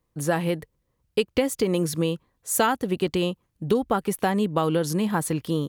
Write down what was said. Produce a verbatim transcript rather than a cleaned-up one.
زاہد ایک test innings میں سات وکٹیں دو پاکستانی باؤلرز نے حاصل کیں ۔